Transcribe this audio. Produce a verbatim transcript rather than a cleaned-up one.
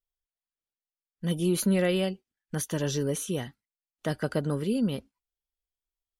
«Надеюсь, не рояль?» — насторожилась я, так как одно время